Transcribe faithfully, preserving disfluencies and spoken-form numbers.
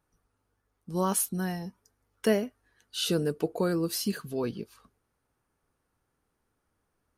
Власне, те, що непокоїло всіх воїв.